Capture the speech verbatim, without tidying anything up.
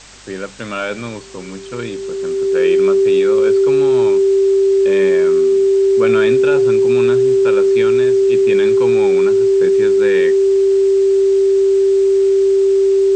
Sí, la primera vez me gustó mucho y pues empecé a ir más seguido. Es como, eh, bueno, entras, son como unas instalaciones y tienen como unas especies de